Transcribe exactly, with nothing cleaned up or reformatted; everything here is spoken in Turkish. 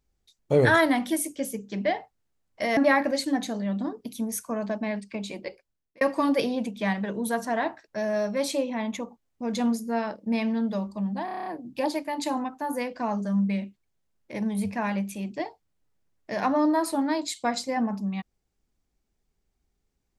Evet. Aynen kesik kesik gibi. Ee, bir arkadaşımla çalıyordum. İkimiz koroda melodikacıydık. Ve o konuda iyiydik yani böyle uzatarak e, ve şey hani çok hocamız da memnundu o konuda. Gerçekten çalmaktan zevk aldığım bir e, müzik aletiydi. E, ama ondan sonra hiç başlayamadım yani.